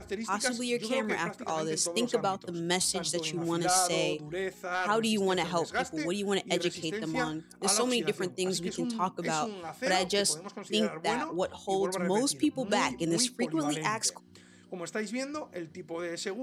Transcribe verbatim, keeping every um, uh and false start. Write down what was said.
possibly your camera after all this. Think about the message that you want to say. How do you want to help people? What do you want to educate them on? There's so many different things we can talk about, but I just think that what holds most people back in this frequently asked